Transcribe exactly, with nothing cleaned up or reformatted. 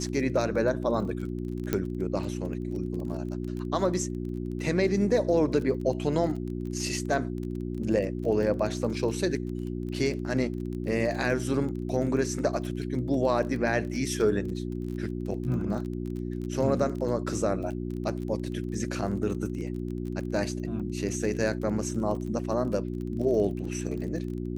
askeri darbeler falan da körüklüyor daha sonraki uygulamalarda. Ama biz temelinde orada bir otonom sistemle olaya başlamış olsaydık ki hani e, Erzurum Kongresi'nde Atatürk'ün bu vaadi verdiği söylenir Kürt toplumuna. Hmm. Sonradan ona kızarlar. Atatürk bizi kandırdı diye. Hatta işte hmm. şey Sait ayaklanmasının altında falan da bu olduğu söylenir.